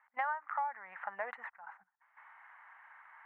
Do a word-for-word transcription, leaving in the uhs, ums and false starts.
No embroidery for Lotus Blossom.